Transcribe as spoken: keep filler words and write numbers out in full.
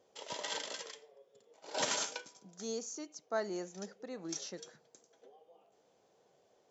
десять полезных привычек